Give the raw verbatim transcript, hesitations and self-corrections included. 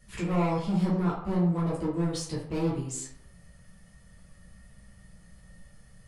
After all, he had not been one of the worst of babies.